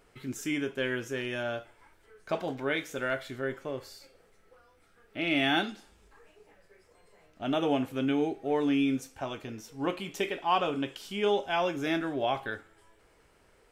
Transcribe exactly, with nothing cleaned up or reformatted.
You can see that there's a uh, couple breaks that are actually very close. And another one for the New Orleans Pelicans. Rookie ticket auto, Nickeil Alexander-Walker.